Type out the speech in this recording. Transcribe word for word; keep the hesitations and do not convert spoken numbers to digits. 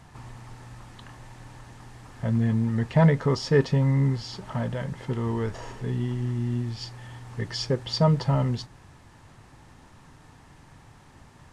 And then mechanical settings, I don't fiddle with these, except sometimes